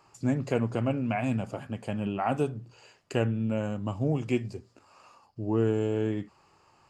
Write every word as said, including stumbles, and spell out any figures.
اثنين كانوا كمان معانا، فاحنا كان العدد كان مهول جدا. و